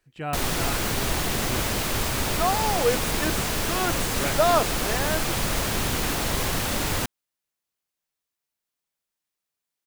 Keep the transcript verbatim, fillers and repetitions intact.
job. No, it's it's good right. stuff, man.